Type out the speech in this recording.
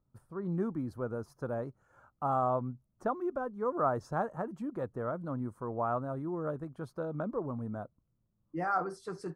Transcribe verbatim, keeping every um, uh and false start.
three newbies with us today. Um, tell me about your rise. How, how did you get there? I've known you for a while now. You were, I think, just a member when we met. Yeah, I was just a